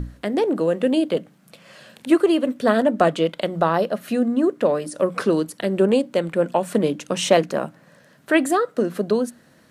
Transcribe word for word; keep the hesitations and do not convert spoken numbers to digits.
and then go and donate it. You could even plan a budget and buy a few new toys or clothes and donate them to an orphanage or shelter. For example, for those